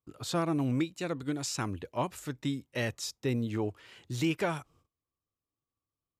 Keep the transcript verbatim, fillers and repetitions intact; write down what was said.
Og så er der nogle medier, der begynder at samle det op, fordi at den jo ligger